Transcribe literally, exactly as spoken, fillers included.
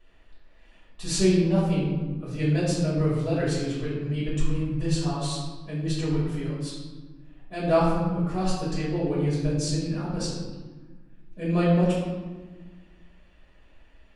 To say nothing of the immense number of letters he has written me between this house and Mister Wickfield's, and often across the table when he has been sitting opposite, and my much